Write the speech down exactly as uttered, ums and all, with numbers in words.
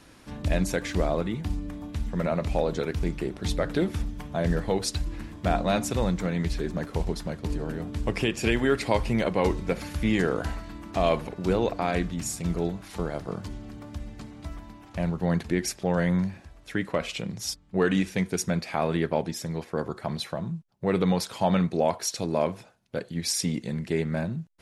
and sexuality from an unapologetically gay perspective. I am your host, Matt Lansettle, and joining me today is my co-host, Michael Diorio. Okay, today we are talking about the fear of will I be single forever? And we're going to be exploring three questions. Where do you think this mentality of I'll be single forever comes from? What are the most common blocks to love that you see in gay men?